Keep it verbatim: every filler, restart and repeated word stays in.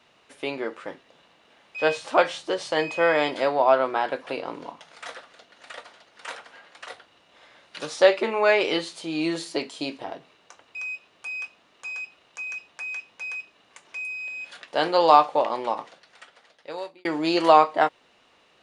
fingerprint. Just touch the center and it will automatically unlock. The second way is to use the keypad. Then the lock will unlock. It will be re-locked after.